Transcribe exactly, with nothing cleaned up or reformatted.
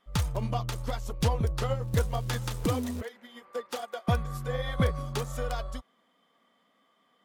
I'm about to crash up on the curb, cause my bitches love me, baby. If they try to understand me, what should I do?